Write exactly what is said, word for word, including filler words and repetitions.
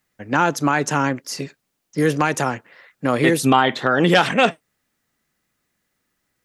Like, now it's my time to. Here's my time. No, here's it's my turn. Yeah.